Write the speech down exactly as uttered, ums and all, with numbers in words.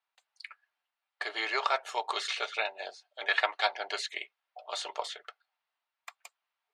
Cyfeiriwch at ffocws llythrennedd yn eich amcanion dysgu, os yn bosibl